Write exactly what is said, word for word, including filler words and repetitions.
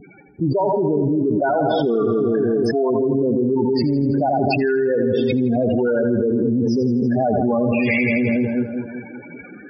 He's also going to be the bouncer for the, you know, the little team cafeteria. Each team has where everybody eats and has lunch.